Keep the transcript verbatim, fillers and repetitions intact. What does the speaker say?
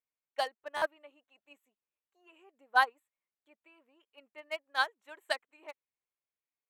ਕਲਪਨਾ ਵੀ ਨਹੀਂ ਕੀਤੀ ਸੀ ਕੀ ਇਹ ਡਿਵਾਈਸ ਕਿਤੇ ਵੀ ਇੰਟਰਨੈਟ ਨਾਲ ਜੁੜ ਸਕਦੀ ਹੈ।